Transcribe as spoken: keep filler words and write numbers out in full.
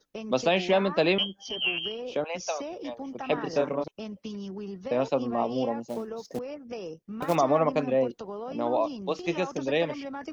بس انا مش فاهم انت ليه مش فاهم ليه انت يعني مش بتحب تسافر مثلا مثلا المعموره مثلا. المعموره مكان رايق، ان هو بص كده اسكندريه مش